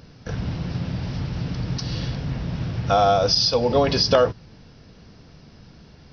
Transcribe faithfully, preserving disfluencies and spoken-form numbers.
Uh, so we're going to start